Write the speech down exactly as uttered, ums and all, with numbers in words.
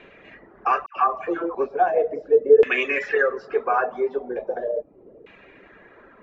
आप आपसे जो गुजरा है पिछले डेढ़ महीने से और उसके बाद ये जो मिलता है